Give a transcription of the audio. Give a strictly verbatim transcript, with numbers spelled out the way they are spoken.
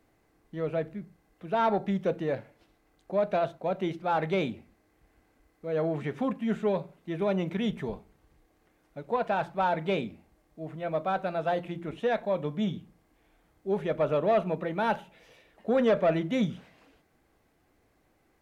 Jos ai pusavo piitotie, kotas kotist vargei. Ja uusi furtjuso, die zonin kričo. Kotast vargei. Uf njema patana zai kriču seko dobi. Uf je pa za rozmo primac, konje pa ljudi.